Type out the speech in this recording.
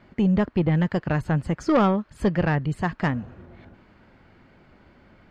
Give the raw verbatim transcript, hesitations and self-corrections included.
tindak pidana kekerasan seksual segera disahkan.